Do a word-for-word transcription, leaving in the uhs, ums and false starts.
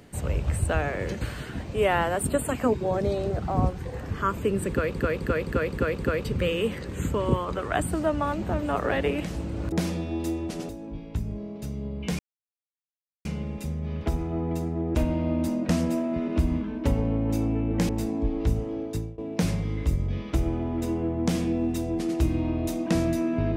this week. So yeah, that's just like a warning of how things are going, going, going, going, going, going to be for the rest of the month. I'm not ready.